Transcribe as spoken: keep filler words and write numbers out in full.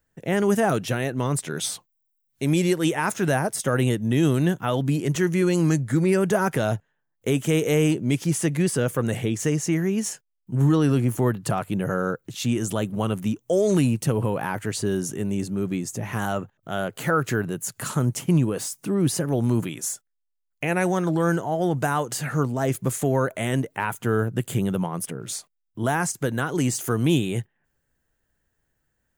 and without giant monsters. Immediately after that, starting at noon, I'll be interviewing Megumi Odaka, aka Miki Sagusa from the Heisei series. Really looking forward to talking to her. She is like one of the only Toho actresses in these movies to have a character that's continuous through several movies. And I want to learn all about her life before and after The King of the Monsters. Last but not least for me,